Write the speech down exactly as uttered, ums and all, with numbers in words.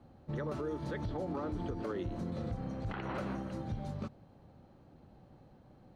Killebrew, six home runs to three.